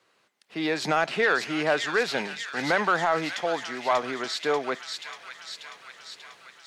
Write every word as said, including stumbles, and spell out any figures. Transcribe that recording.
He is not here. He has risen. Remember how he told you while he was still with